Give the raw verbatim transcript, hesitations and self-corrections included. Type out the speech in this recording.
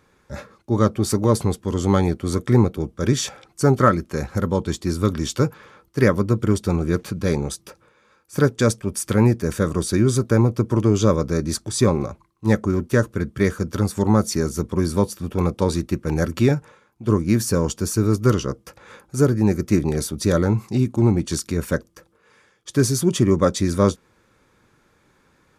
когато съгласно споразумението за климата от Париж, централите, работещи с въглища, трябва да преустановят дейност. Сред част от страните в Евросъюза темата продължава да е дискусионна. Някои от тях предприеха трансформация за производството на този тип енергия, други все още се въздържат, заради негативния социален и икономически ефект. Ще се случи ли обаче изваждане